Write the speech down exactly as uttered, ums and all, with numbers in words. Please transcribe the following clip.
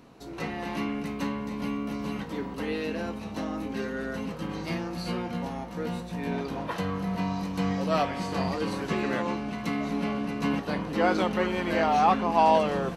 Get rid of hunger and some offers too. Hold up. Oh, this is, come here. You guys aren't bringing any uh, alcohol or